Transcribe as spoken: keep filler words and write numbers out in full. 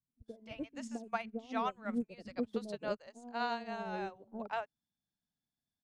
Dang it, this is my genre of music. I'm supposed to know this. Uh, uh, uh